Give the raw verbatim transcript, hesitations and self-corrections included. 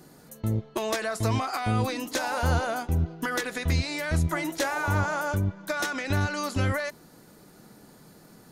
Whether summer or winter, me ready to be your sprinter.